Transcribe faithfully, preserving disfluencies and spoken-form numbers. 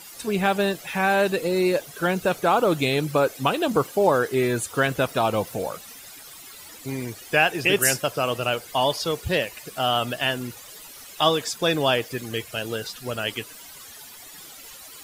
we haven't had a Grand Theft Auto game, but my number four is Grand Theft Auto four. Mm, that is the it's... Grand Theft Auto that I would also pick, um, and I'll explain why it didn't make my list when I get